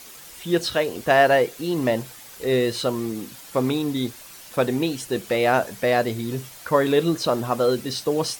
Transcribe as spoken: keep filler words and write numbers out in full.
fire tre, der er der en mand, øh, som formentlig for det meste bærer, bærer det hele. Corey Littleton har været det store